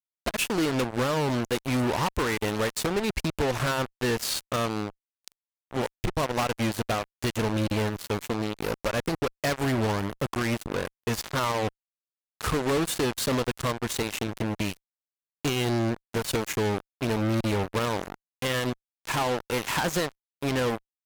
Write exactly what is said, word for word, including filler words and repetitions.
especially in the realm that you operate in, right? So many people have this, um, well, people have a lot of views about digital media and social media, but I think what everyone agrees with is how corrosive some of the conversation can be in the social, you know, media realm, and how it hasn't, you know,